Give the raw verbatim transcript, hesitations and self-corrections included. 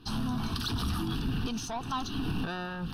In Fortnite? Uh,